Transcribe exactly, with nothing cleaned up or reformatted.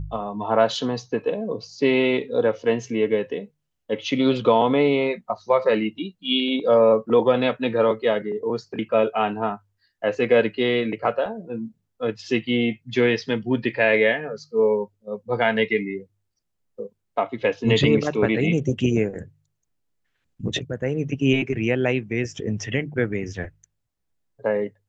अ, महाराष्ट्र में स्थित है, उससे रेफरेंस लिए गए थे। एक्चुअली उस गांव में ये अफवाह फैली थी कि अ, लोगों ने अपने घरों के आगे ओ स्त्री का आन्हा ऐसे करके लिखा था, अ, जिससे कि जो इसमें भूत दिखाया गया है उसको अ, भगाने के लिए। तो काफी मुझे ये फैसिनेटिंग बात स्टोरी पता ही थी। नहीं थी कि ये मुझे पता ही नहीं थी कि ये एक रियल लाइफ बेस्ड इंसिडेंट पे बेस्ड है। राइट।